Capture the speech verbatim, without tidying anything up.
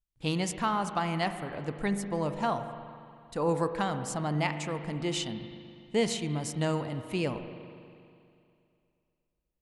Pain is caused by an effort of the principle of health to overcome some unnatural condition. This you must know and feel.